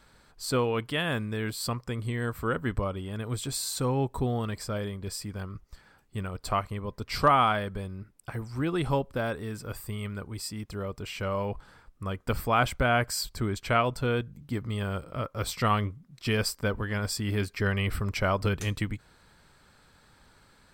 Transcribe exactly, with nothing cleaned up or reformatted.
So again, there's something here for everybody. And it was just so cool and exciting to see them, you know, talking about the tribe. And I really hope that is a theme that we see throughout the show. Like the flashbacks to his childhood give me a, a, a strong gist that we're going to see his journey from childhood into be-